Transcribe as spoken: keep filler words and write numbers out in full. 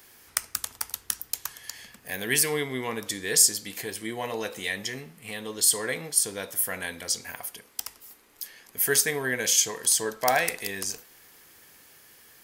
And the reason we, we want to do this is because we want to let the engine handle the sorting so that the front end doesn't have to. The first thing we're going to sort by is